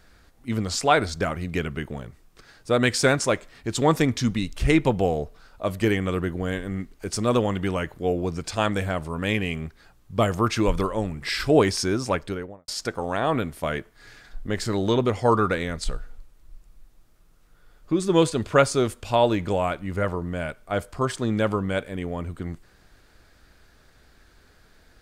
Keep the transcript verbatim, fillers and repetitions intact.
even the slightest doubt he'd get a big win. Does that make sense? Like, it's one thing to be capable of getting another big win, and it's another one to be like, well, with the time they have remaining, by virtue of their own choices, like, do they want to stick around and fight? Makes it a little bit harder to answer. Who's the most impressive polyglot you've ever met? I've personally never met anyone who can